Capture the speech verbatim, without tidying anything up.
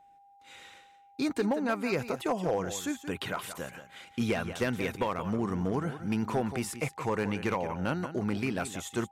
Inte många vet att jag har superkrafter. Egentligen vet bara mormor, min kompis ekorren i granen och min lilla syster